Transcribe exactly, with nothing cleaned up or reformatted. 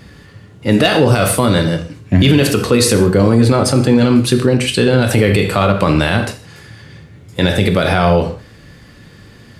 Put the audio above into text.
And that will have fun in it. Mm-hmm. Even if the place that we're going is not something that I'm super interested in, I think I get caught up on that. And I think about how